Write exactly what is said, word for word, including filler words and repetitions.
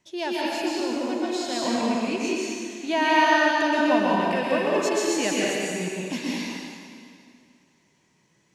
Και η αφήξη του προηγούμενος ομιλητής για τον επόμενο. Και ο επόμενος είσαι εσύ αυτή τη στιγμή.